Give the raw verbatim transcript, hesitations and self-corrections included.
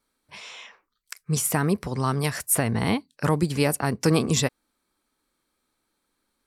My sami podľa mňa chceme robiť viac, a to nie je, že